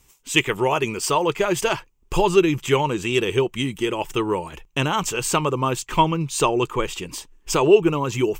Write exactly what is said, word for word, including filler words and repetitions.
Sick of riding the solar coaster? Positive John is here to help you get off the ride and answer some of the most common solar questions. So organise your